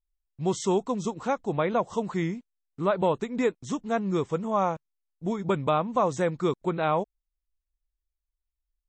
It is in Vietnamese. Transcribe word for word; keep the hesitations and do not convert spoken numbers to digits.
Một số công dụng khác của máy lọc không khí: loại bỏ tĩnh điện, giúp ngăn ngừa phấn hoa, bụi bẩn bám vào rèm cửa, quần áo.